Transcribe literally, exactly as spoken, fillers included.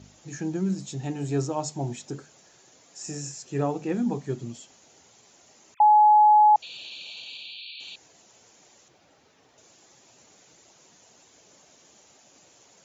düşündüğümüz için henüz yazı asmamıştık. Siz kiralık eve mi bakıyordunuz?